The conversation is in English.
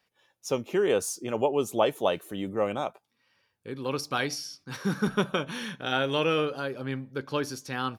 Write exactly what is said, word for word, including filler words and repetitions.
So I'm curious, you know, what was life like for you growing up? A lot of space, a lot of. I, I mean, the closest town